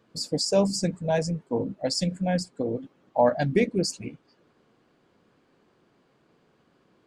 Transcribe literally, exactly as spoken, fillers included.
for self-synchronizing code are synchronized code or, ambiguously,